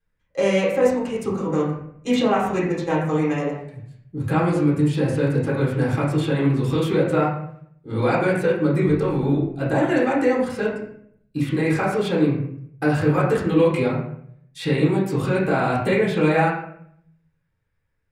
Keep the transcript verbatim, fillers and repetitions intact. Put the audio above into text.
פייסבוק היא צוקרברג, אי אפשר להפריד בין שני הדברים האלה. וכמה זה מדהים שהסרט יצא כבר לפני אחת עשרה שנים, אני זוכר שהוא יצא, והוא היה באמת סרט מדהים וטוב, והוא עדיין רלוונטי היום סרט לפני אחת עשרה שנים, על חברת טכנולוגיה, שאם את זוכרת, הטייגל שלו היה